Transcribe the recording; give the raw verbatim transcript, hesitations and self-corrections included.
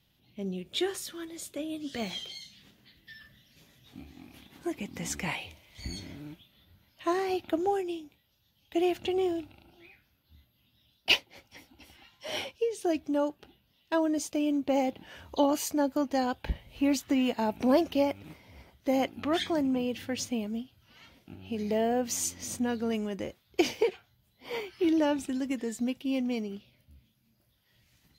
and you just want to stay in bed. Look at this guy. Hi, good morning, good afternoon. He's like, nope, I want to stay in bed, all snuggled up. Here's the uh, blanket that Brooklyn made for Sammy. He loves snuggling with it. He loves it. Look at this, Mickey and Minnie.